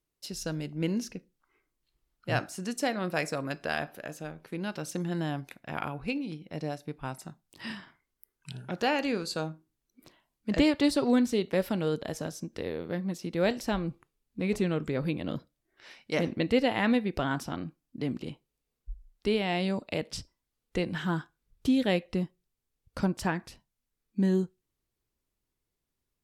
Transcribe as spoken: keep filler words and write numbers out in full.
som et menneske. Ja, ja, så det taler man faktisk om, at der er altså kvinder, der simpelthen er, er afhængige af deres vibrator. Ja. Og der er det jo så... Men det er jo det er så uanset hvad for noget, altså sådan, det, hvad kan man sige, det er jo alt sammen negativt, når du bliver afhængig af noget. Ja. Men, men det der er med vibratoren, nemlig, det er jo, at den har direkte kontakt med